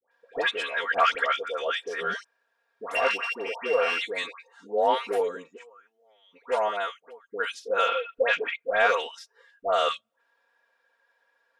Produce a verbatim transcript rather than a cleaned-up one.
Originally, they were talking about the lightsaber. That was pretty cool. You can long forge, drawn out, uh, epic battles. Uh,